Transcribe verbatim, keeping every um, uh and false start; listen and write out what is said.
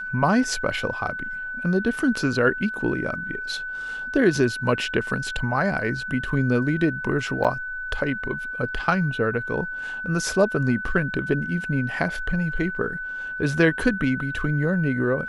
my special hobby, and the differences are equally obvious. There is as much difference to my eyes between the leaded bourgeois type of a Times article and the slovenly print of an evening halfpenny paper as there could be between your Negro